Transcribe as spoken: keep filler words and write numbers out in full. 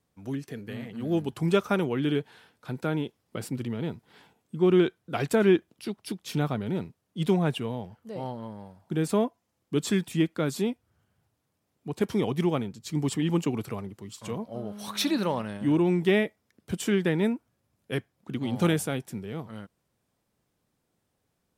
모일 텐데 음, 음. 요거 뭐 동작하는 원리를 간단히 말씀드리면은 이거를 날짜를 쭉쭉 지나가면은 이동하죠. 네. 어. 그래서 며칠 뒤에까지 뭐 태풍이 어디로 가는지 지금 보시면 일본 쪽으로 들어가는 게 보이시죠? 어, 어, 확실히 들어가네. 요런 게 표출되는 앱 그리고 어. 인터넷 사이트인데요. 네.